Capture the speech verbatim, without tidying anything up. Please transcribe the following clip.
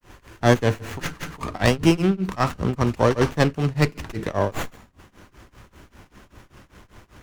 Als der Funkspruch einging, brach im Kontrollzentrum Hektik aus.